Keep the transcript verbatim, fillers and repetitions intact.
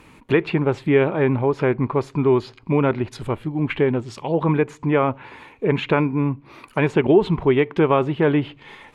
Blättchen, was wir allen Haushalten kostenlos monatlich zur Verfügung stellen. Das ist auch im letzten Jahr entstanden. Eines der großen Projekte war sicherlich